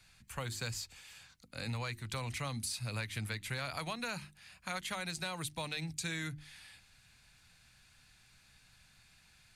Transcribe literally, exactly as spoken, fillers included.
process in the wake of Donald Trump's election victory. I, I wonder how China's now responding to